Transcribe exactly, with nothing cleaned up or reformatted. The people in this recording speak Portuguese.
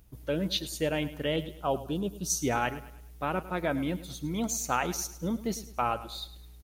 O T A N T será entregue ao beneficiário para pagamentos mensais antecipados.